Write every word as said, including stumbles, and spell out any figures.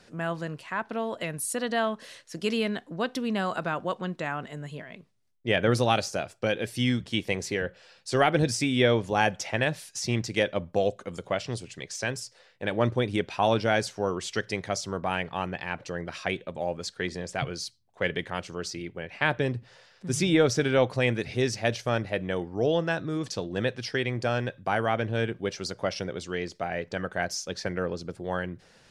Melvin Capital and Citadel. So Gideon, what do we know about what went down in the hearing? Yeah, there was a lot of stuff, but a few key things here. So Robinhood C E O Vlad Tenev seemed to get a bulk of the questions, which makes sense. And at one point, he apologized for restricting customer buying on the app during the height of all this craziness. That was quite a big controversy when it happened. The mm-hmm. C E O of Citadel claimed that his hedge fund had no role in that move to limit the trading done by Robinhood, which was a question that was raised by Democrats like Senator Elizabeth Warren.